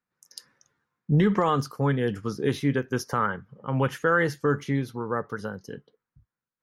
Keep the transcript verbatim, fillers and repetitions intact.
New bronze coinage was issued at this time, on which various virtues were represented.